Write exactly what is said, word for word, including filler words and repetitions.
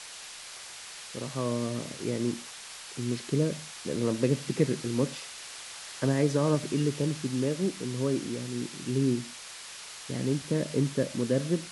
بصراحة يعني المشكلة لمّا باجي أفتكر الماتش، أنا عايز أعرف إيه اللي كان في دماغه إن هو يعني ليه؟ يعني أنت أنت مدرب